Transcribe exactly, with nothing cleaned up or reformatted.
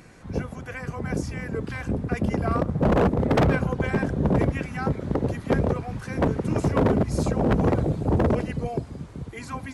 Je voudrais remercier le père Aguila, le père Robert et Myriam qui viennent de rentrer de douze jours de mission au Liban. Ils ont